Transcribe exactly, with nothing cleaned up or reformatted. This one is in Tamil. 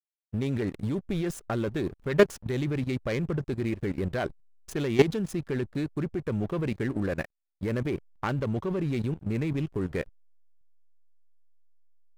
நீங்கள் யூபிஎஸ் அல்லது ஃபெடெக்ஸ் டெலிவரியை பயன்படுத்துகிறீர்கள் என்றால், சில ஏஜன்சிகளுக்கு குறிப்பிட்ட முகவரிகள் உள்ளன, எனவே அந்த முகவரியையும் நினைவில் கொள்க.